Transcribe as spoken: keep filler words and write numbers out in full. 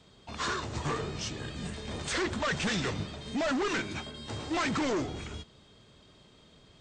Persian, take my kingdom, my women, my gold!